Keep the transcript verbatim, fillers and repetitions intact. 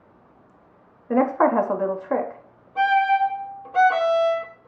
The next part has a little trick.